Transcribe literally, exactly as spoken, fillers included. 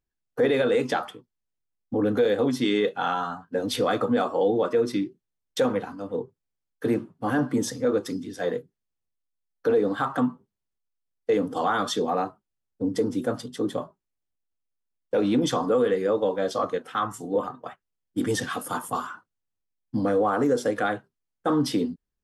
佢哋嘅利益集團，無論佢係好似啊梁朝偉咁又好，或者好似張美蘭都好，佢哋慢慢變成一個政治勢力。佢哋用黑金，即係用台灣嘅説話啦，用政治金錢操作，就掩藏咗佢哋嗰個嘅所謂嘅貪腐嗰個行為，而變成合法化。唔係話呢個世界金錢